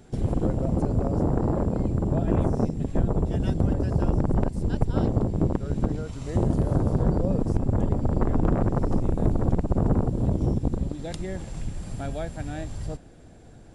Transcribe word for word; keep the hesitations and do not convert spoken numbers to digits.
Here, my wife and I.